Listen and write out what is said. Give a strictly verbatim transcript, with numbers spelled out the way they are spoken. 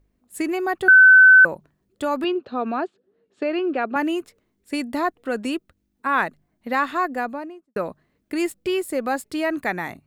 ᱥᱤᱱᱮᱢᱟᱴᱳᱜᱨᱟᱯᱷᱟᱨ ᱫᱚ ᱴᱚᱵᱤᱱ ᱛᱷᱚᱢᱟᱥ, ᱥᱮᱨᱮᱧ ᱜᱟᱵᱟᱱᱤᱡ ᱥᱤᱫᱽᱫᱟᱨᱛᱷᱚ ᱯᱨᱚᱫᱤᱯ ᱟᱨ ᱨᱟᱦᱟ ᱜᱟᱵᱟᱱᱤᱡ ᱫᱚ ᱠᱨᱤᱥᱴᱤ ᱥᱮᱵᱟᱥᱴᱤᱭᱟᱱ ᱠᱟᱱᱟᱭ ᱾